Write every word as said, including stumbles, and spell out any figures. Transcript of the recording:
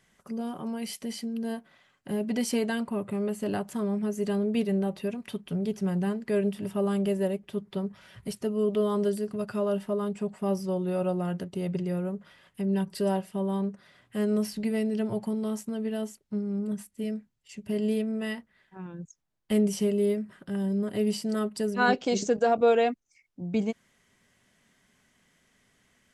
Haklı ama işte şimdi e, bir de şeyden korkuyorum. Mesela tamam, Haziran'ın birinde atıyorum tuttum gitmeden görüntülü falan gezerek tuttum. İşte bu dolandırıcılık vakaları falan çok fazla oluyor oralarda diye biliyorum. Emlakçılar falan. Yani nasıl güvenirim, o konuda aslında biraz hmm, nasıl diyeyim, şüpheliyim ve Evet. endişeliyim. E, na- ev işini ne yapacağız Belki bilmiyorum. işte daha böyle bilin